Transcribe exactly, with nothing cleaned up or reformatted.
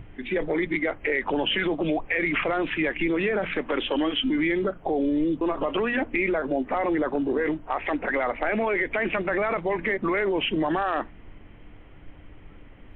policía política, eh, conocido como Eric Francis Aquino Lleras, se personó en su vivienda con una patrulla y la montaron y la condujeron a Santa Clara. Sabemos de que está en Santa Clara porque luego su mamá